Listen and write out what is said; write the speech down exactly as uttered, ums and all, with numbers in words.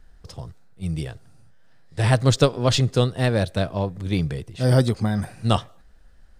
otthon, Indian. De hát most a Washington elverte a Green Bay-t is. Jaj, hagyjuk már. Na.